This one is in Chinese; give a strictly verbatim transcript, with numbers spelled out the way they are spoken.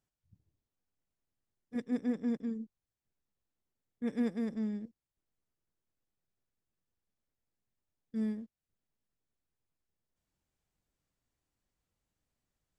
嗯嗯嗯嗯嗯嗯嗯嗯嗯嗯